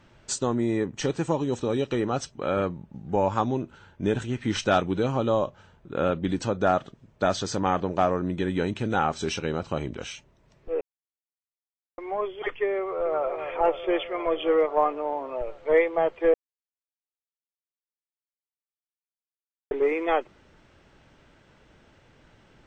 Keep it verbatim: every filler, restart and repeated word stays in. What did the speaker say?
اسلامی چه اتفاقی افتاد؟ آیا قیمت با همون نرخی که پیشتر بوده حالا بلیط ها در دسترس مردم قرار میگیره یا اینکه نه افزایش قیمت خواهیم داشت؟ موضوعی که هستش به موجب قانون قیمت اینت